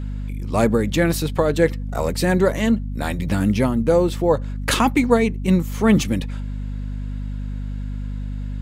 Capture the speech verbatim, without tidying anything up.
the Library Genesis Project, Alexandra, and ninety-nine John Does for copyright infringement.